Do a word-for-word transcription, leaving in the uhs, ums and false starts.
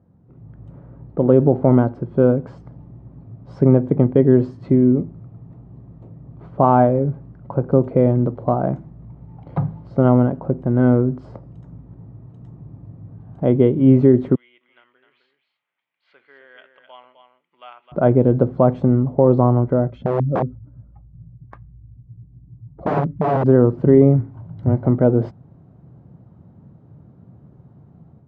the label format to fixed, significant figures to five, click OK and apply. So now when I click the nodes, I get easier to read numbers. So here at the bottom left, I get a deflection horizontal direction of zero point zero three. I'm going to compare this